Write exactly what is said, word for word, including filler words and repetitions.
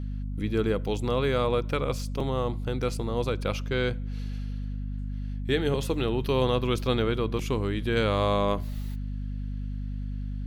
videli a poznali, ale teraz to má Henderson naozaj ťažké. Je mi ho osobne ľúto, na druhej strane vedel, do čoho ide a